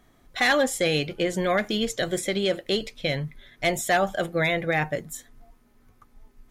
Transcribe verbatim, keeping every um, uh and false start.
Palisade is northeast of the city of Aitkin and south of Grand Rapids.